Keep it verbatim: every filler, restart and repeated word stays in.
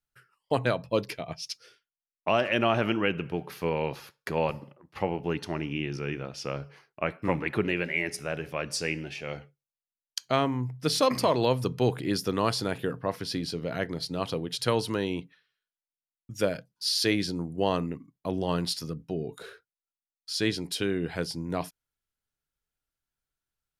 on our podcast. I and I haven't read the book for, God, probably twenty years either. So I probably mm. couldn't even answer that if I'd seen the show. Um, the subtitle of the book is The Nice and Accurate Prophecies of Agnes Nutter, which tells me that season one aligns to the book. Season two has nothing.